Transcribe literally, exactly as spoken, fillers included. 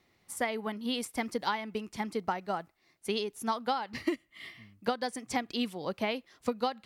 say when he is tempted, I am being tempted by God. See, it's not God. God doesn't tempt evil, okay? For God